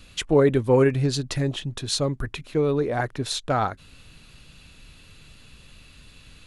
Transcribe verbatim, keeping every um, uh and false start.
Each boy devoted his attention to some particularly active stock.